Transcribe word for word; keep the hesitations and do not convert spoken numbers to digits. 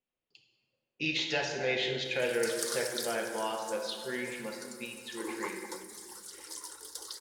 Each destination's treasure is protected by a boss that Scrooge must defeat to retrieve.